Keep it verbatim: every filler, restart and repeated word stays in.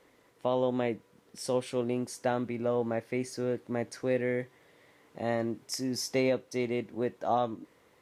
Follow my social links down below, my Facebook, my Twitter, and to stay updated with um